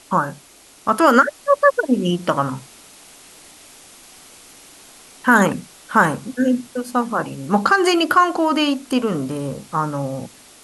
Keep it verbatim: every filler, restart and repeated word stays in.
はい。あとは何をサファリに行ったかな。はい。はい。ナイトサファリに。もう完全に観光で行ってるんで、あの、